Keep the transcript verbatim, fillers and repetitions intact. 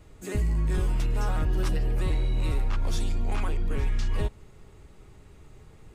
Yeah, nah, I put that in. Yeah, I'll see you on my brain.